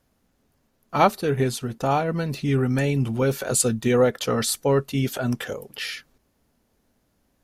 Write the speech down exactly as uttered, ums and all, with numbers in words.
After his retirement he remained with as a directeur sportif and coach.